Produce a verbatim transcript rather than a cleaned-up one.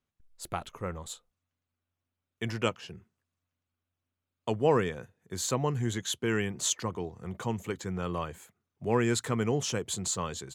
spat Kronos. Introduction. A warrior is someone who's experienced struggle and conflict in their life. Warriors come in all shapes and sizes.